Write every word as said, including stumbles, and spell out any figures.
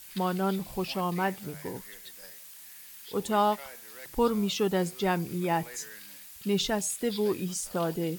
مانان خوش آمد می گفت. اتاق پر می شد از جمعیت، نشسته و ایستاده،